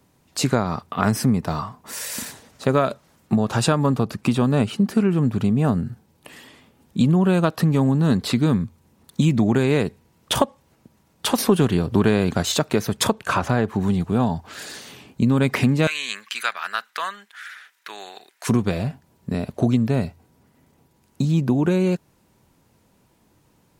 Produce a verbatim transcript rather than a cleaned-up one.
지가 않습니다. 제가 뭐 다시 한번 더 듣기 전에 힌트를 좀 드리면 이 노래 같은 경우는 지금 이 노래의 첫, 첫 소절이에요. 노래가 시작해서 첫 가사의 부분이고요. 이 노래 굉장히 인기가 많았던 또 그룹의 네, 곡인데 이 노래의